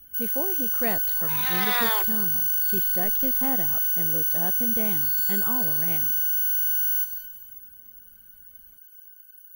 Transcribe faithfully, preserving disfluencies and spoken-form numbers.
Before he crept from the end of his tunnel, he stuck his head out and looked up and down and all around.